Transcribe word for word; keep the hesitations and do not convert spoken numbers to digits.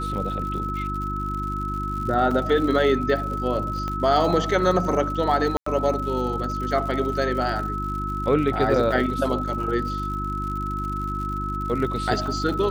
بس ما دخلتوش. ده ده فيلم ميت ضحك خالص بقى. هو المشكله ان انا فرجتهم عليه مره برضو بس مش عارف اجيبه تاني بقى يعني. قول لي كده عايز حاجه ما اتكررتش. قول لي قصته. عايز قصته